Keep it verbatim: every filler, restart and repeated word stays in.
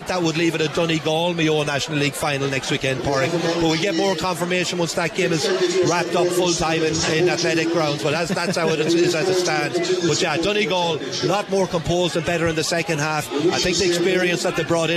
That would leave it a Donegal Mayo National League final next weekend, Pádraig. But we'll get more confirmation once that game is wrapped up full time in, in athletic grounds. But that's, that's how it is as it stands. But yeah, Donegal, a lot more composed and better in the second half. I think the experience that they brought in